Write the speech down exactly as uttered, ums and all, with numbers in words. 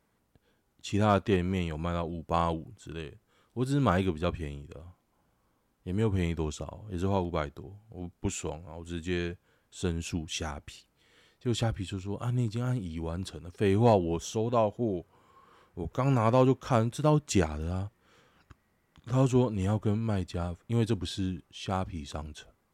其他的店面有卖到五八五之类的，我只是买一个比较便宜的，也没有便宜多少，也是花五百多，我不爽啊，我直接申诉虾皮，结果虾皮就说啊，你已经按已完成了，废话，我收到货，我刚拿到就看，这道假的啊，他说你要跟卖家，因为这不是虾皮商城，